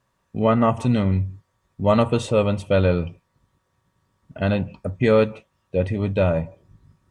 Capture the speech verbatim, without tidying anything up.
One afternoon, one of his servants fell ill, and it appeared that he would die.